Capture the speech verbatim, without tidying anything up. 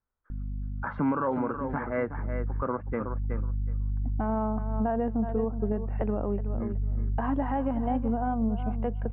احسن مره ومرتين في حياتي، بفكر اروح تاني. اه لا لازم تروح بجد، حلوة قوي. احلى حاجة هناك بقى مش محتاج